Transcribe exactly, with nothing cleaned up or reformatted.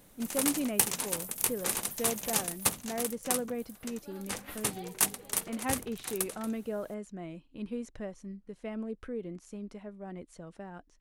In seventeen eighty-four, Philip, third Baron, married the celebrated beauty Miss Prosy, and had issue Armigell Esme, in whose person the family prudence seemed to have run itself out.